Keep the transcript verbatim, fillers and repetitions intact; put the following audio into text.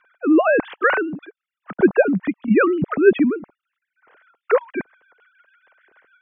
a live brand, a pedantic young clergyman. Doctor